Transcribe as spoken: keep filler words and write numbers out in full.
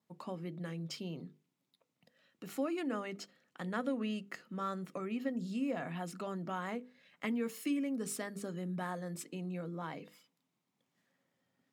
COVID nineteen. Before you know it, another week, month, or even year has gone by, and you're feeling the sense of imbalance in your life.